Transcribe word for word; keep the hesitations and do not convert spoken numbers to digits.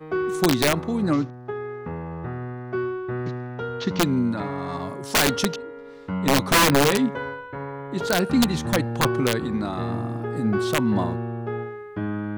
for example, you know, chicken, uh, fried chicken in a Korean way. It's, I think it is quite popular in, uh, in some uh,